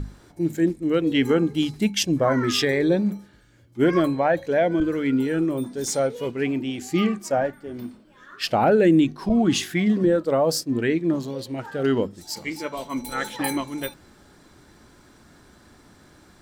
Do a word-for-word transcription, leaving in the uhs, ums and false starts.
finden würden, die würden die dicksten Bäume schälen, würden den Wald gleich mal ruinieren und deshalb verbringen die viel Zeit im Stall. Eine Kuh ist viel mehr draußen, Regen und sowas macht ja überhaupt nichts aus. Kriegst aber auch am Tag schnell mal hundert